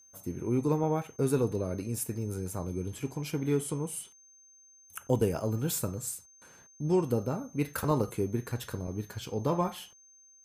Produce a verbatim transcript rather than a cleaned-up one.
diye bir uygulama var. Özel odalarda istediğiniz insanla görüntülü konuşabiliyorsunuz. Odaya alınırsanız burada da bir kanal akıyor. Birkaç kanal, birkaç oda var.